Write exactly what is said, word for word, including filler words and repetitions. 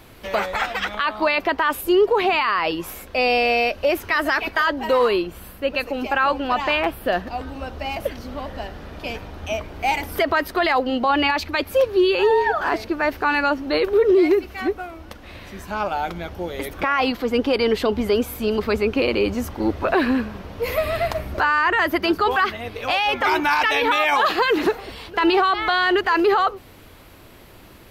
A cueca tá cinco reais. É, esse casaco tá comprar? dois. Você quer comprar quer alguma peça? Alguma peça de roupa? Que é, era... Você pode escolher algum boné, acho que vai te servir, hein? Ah, acho que vai ficar um negócio bem bonito. Vai ficar bom. Vocês ralaram minha cueca. Caiu, foi sem querer no chão, pisei em cima, foi sem querer, desculpa. Para, você tem que comprar. Eu Ei, tá, nada, tá me é roubando. Meu. Tá me roubando, tá me roubando.